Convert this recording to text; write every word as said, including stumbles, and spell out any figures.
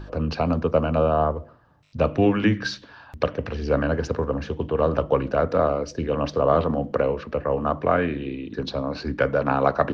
pensant en tota mena de, de públics, perquè precisament aquesta programació cultural de qualitat estigui al nostre abast amb un preu superraonable i sense necessitat d'anar a la capital